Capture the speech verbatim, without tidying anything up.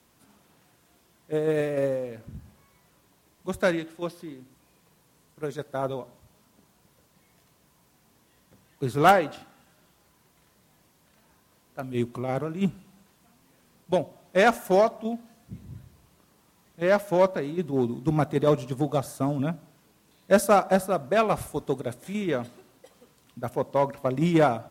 É, gostaria que fosse projetado o slide. Está meio claro ali. Bom, é a foto, é a foto aí do, do material de divulgação, né? Essa, essa bela fotografia da fotógrafa Lia